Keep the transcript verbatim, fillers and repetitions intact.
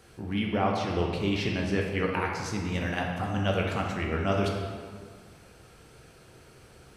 reroutes your location as if you're accessing the internet from another country or another